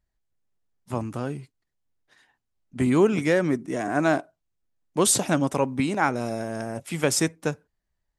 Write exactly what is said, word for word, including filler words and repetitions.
فان دايك بيقول جامد يعني. انا بص احنا متربيين على فيفا ستة